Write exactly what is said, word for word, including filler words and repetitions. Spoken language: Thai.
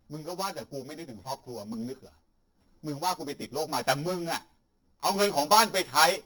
มึงก็ว่าแต่กูไม่ได้ถึงครอบครัวมึงนึกเหรอมึงว่ากูไปติดโรคมาแต่มึงอ่ะเอาเงินของบ้านไปใช้